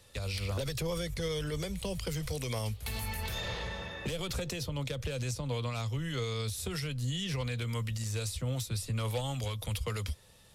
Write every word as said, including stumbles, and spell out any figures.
La météo avec euh, le même temps prévu pour demain. Les retraités sont donc appelés à descendre dans la rue euh, ce jeudi, journée de mobilisation ce six novembre contre le